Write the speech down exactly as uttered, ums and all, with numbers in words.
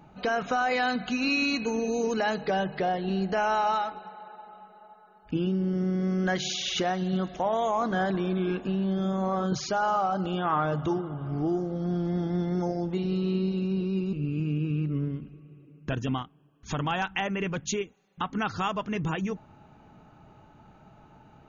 فَيَكِيدُوا لَكَ كَيْدًا إِنَّ الشَّيْطَانَ لِلْإِنسَانِ عَدُوٌّ مُبِينٌ। तर्जमा, फरमाया, ऐ मेरे बच्चे, अपना ख्वाब अपने भाइयों